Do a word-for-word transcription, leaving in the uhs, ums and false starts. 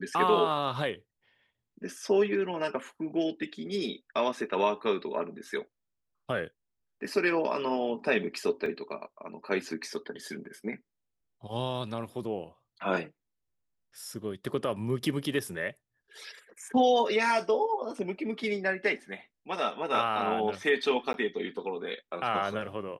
ですけど、ああ、はい。で、そういうのをなんか複合的に合わせたワークアウトがあるんですよ。はい。で、それをあの、タイム競ったりとか、あの、回数競ったりするんですね。ああ、なるほど。はい。すごい。ってことは、ムキムキですね。そう、いやー、どうなんですか、ムキムキになりたいですね。まだ、まだ、あああ、の、なる、成長過程というところで、あの、ああ、なるほど。